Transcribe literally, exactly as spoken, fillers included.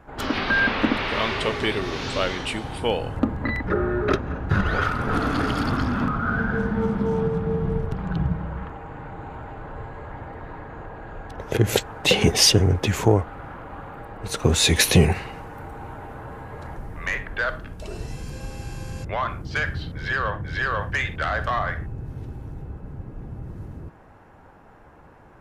Ground torpedo room, firing tube four. Fifteen seventy-four. Let's go sixteen. Make depth one six zero zero feet. Dive high.